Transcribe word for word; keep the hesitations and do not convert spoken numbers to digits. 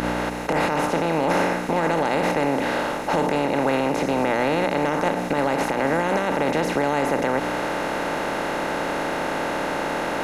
there has to be more, more to life than hoping and waiting to be married. And not that my life centered around that, but I just realized that there was